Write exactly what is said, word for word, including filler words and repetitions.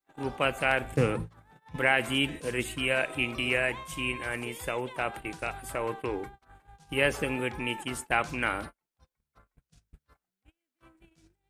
रूपाचा अर्थ Brazil, Russia, India, चीन आणि south Africa असा होतो. या संघटनेची स्थापना